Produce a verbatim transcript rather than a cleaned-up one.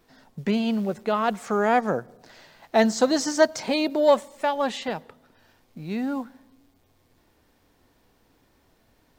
being with God forever. And so this is a table of fellowship. You